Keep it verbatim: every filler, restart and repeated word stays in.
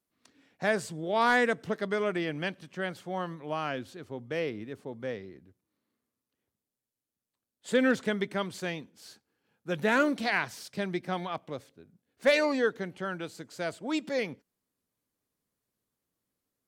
has wide applicability and meant to transform lives if obeyed, if obeyed. Sinners can become saints. The downcast can become uplifted. Failure can turn to success. Weeping